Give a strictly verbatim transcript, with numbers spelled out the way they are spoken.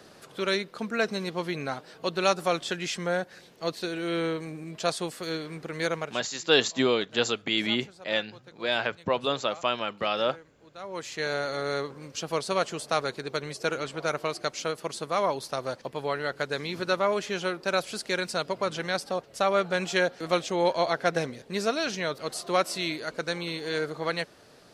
w której kompletnie nie powinna. Od lat walczyliśmy, od y, czasów y, premiera Marcina. My sister is still just a baby, and when I have problems, I find my brother. Udało się e, przeforsować ustawę, kiedy pani minister Elżbieta Rafalska przeforsowała ustawę o powołaniu Akademii. Wydawało się, że teraz wszystkie ręce na pokład, że miasto całe będzie walczyło o Akademię. Niezależnie od, od sytuacji Akademii Wychowania